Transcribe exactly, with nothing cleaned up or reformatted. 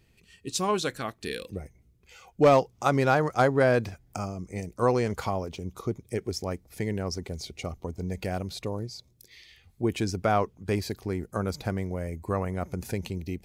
It's always a cocktail. Right. Well, I mean, I, I read um, in early in college and couldn't, it was like fingernails against a chalkboard, the Nick Adams stories, which is about basically Ernest Hemingway growing up and thinking deep